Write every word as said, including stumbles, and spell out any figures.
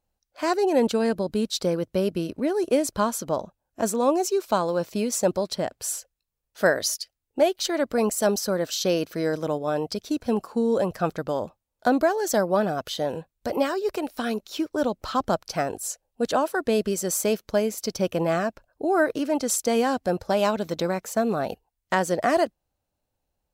Having an enjoyable beach day with baby really is possible, as long as you follow a few simple tips. First, make sure to bring some sort of shade for your little one to keep him cool and comfortable. Umbrellas are one option, but now you can find cute little pop-up tents, which offer babies a safe place to take a nap or even to stay up and play out of the direct sunlight. As an added